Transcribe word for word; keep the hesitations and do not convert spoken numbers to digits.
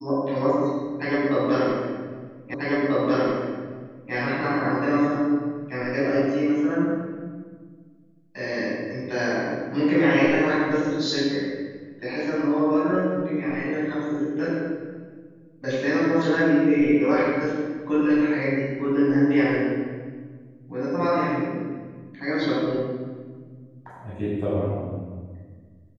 في مصر حاجة بتقدرك حاجة بتقدرك يعني احنا عندنا مثلا كمجال اي تي مثلا. اه انت ممكن يعينك واحد بس في الشركة، في حيث ان هو بره ممكن يعين لك خمسة ستة. بس هنا في مصر بقى بيدي لواحد بس كل الحاجات دي، كل المهام دي يعملها. وده طبعا يعني حاجة مش مفهومة. اكيد طبعا.